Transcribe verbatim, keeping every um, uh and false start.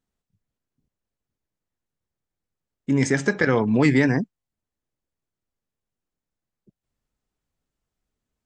Iniciaste, pero muy bien, ¿eh?